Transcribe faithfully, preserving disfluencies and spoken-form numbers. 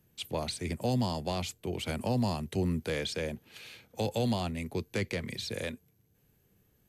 vaan siihen omaan vastuuseen, omaan tunteeseen, o- omaan niin kuin tekemiseen.